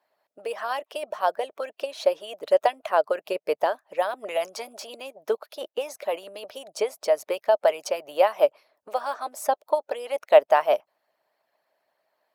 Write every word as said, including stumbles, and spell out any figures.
बिहार के भागलपुर के शहीद रतन ठाकुर के पिता राम निरंजन जी ने दुख की इस घड़ी में भी जिस जज्बे का परिचय दिया है, वह हम सबको प्रेरित करता है।